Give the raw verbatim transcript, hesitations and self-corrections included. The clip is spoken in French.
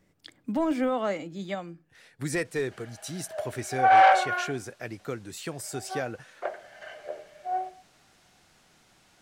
Bonjour Guillaume. Vous êtes politiste, professeure et chercheuse à l'école de sciences sociales